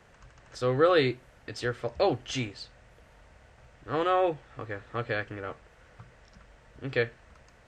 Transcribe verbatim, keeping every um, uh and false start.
So really, it's your fault. Oh, jeez. Oh, no. Okay, okay, I can get out. Okay.